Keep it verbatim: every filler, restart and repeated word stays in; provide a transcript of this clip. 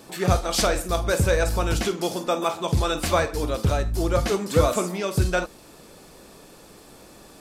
Wie hart nach Scheißen, mach besser erstmal einen Stimmbuch und dann mach nochmal einen zweiten oder drei oder irgendwas. Von mir aus in dein